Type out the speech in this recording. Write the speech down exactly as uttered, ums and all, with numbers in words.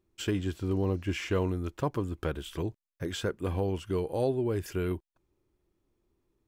procedure to the one I've just shown in the top of the pedestal, except the holes go all the way through